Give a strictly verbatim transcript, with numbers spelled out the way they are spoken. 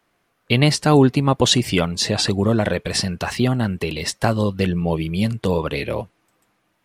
En esta última posición se aseguró la representación ante el Estado del movimiento obrero.